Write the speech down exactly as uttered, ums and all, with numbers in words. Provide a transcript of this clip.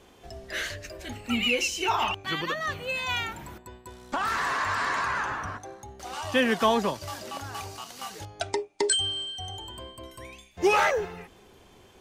你别笑，这不能。啊！真是高手。